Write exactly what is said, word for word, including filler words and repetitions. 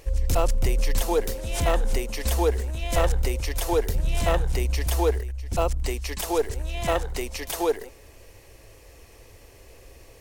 Update your Twitter. Update your Twitter. Update your Twitter. Update your Twitter. Update your Twitter. Update your Twitter.